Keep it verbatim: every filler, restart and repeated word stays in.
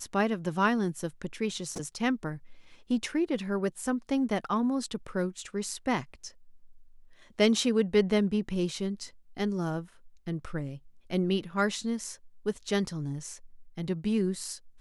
spite of the violence of Patricius's temper, he treated her with something that almost approached respect. Then she would bid them be patient, and love, and pray, and meet harshness with gentleness, and abuse